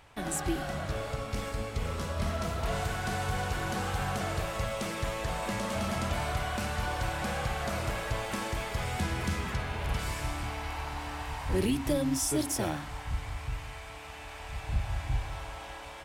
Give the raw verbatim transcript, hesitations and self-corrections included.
Ritem srca.